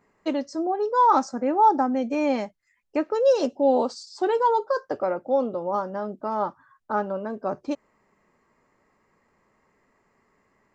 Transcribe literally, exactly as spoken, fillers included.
てるつもりが、それはダメで、逆に、こう、それが分かったから今度はなんか、あの、なんか、て